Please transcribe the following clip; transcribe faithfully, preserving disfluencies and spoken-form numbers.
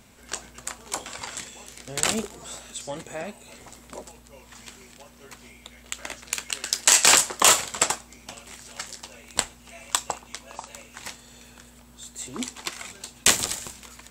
Alright, it's one pack. It's two.